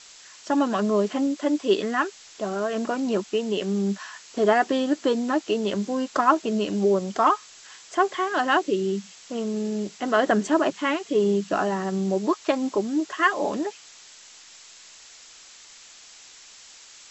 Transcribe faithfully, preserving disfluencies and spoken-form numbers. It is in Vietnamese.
Xong rồi mọi người thân thân thiện lắm. Trời ơi, em có nhiều kỷ niệm. Thì ra Philippines nói kỷ niệm vui có, kỷ niệm buồn có. sáu tháng ở đó thì em em ở tầm sáu bảy tháng thì gọi là một bức tranh cũng khá ổn đấy.